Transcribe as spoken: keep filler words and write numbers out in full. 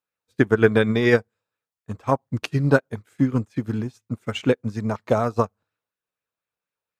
Festival in der Nähe. Enthaupten Kinder, entführen Zivilisten, verschleppen sie nach Gaza.